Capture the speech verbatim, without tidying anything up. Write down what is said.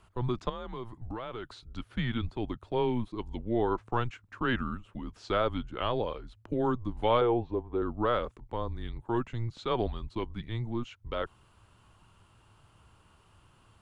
From the time of Braddock's defeat until the close of the war, French traders, with savage allies, poured the vials of their wrath upon the encroaching settlements of the English back